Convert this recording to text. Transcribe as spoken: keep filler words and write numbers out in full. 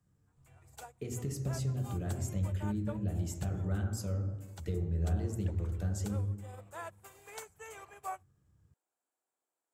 Este espacio natural está incluido en la lista Ramsar de humedales de importancia